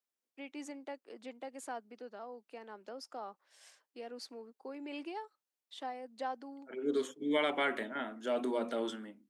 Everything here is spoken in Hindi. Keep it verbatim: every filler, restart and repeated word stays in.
प्रीति जिंटा जिंटा के साथ भी तो था वो, क्या नाम था उसका यार उस मूवी, कोई मिल गया शायद, जादू। अरे वो तो शुरू वाला पार्ट है ना, जादू आता है उसमें।